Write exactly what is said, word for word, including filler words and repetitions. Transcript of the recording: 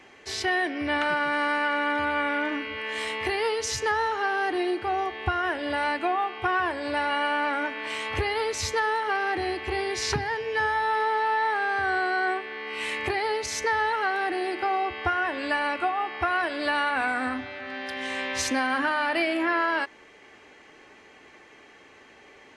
Shana Krishna Hare Gopala Gopala Krishna Hare Krishna Krishna Hare Gopala Gopala Krishna Hare Hare